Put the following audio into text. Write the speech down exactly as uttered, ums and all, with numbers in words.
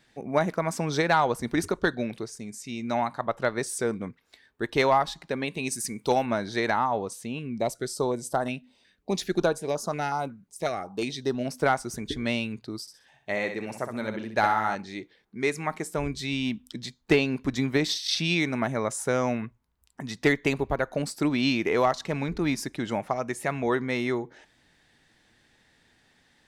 uma reclamação geral, assim. Por isso que eu pergunto, assim, se não acaba atravessando. Porque eu acho que também tem esse sintoma geral, assim, das pessoas estarem com dificuldade de se relacionar, sei lá, desde demonstrar seus sentimentos, é, demonstrar vulnerabilidade, mesmo uma questão de, de tempo, de investir numa relação, de ter tempo para construir. Eu acho que é muito isso que o João fala, desse amor meio...